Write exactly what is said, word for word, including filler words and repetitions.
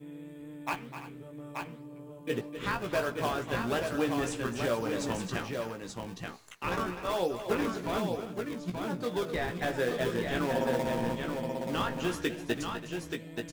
I, I could have a better cause than let's win this for Joe in his hometown. Joe in his hometown. I don't know. What is fun? What is you have to look at as a as a general, as a general, not just the, the not just the. the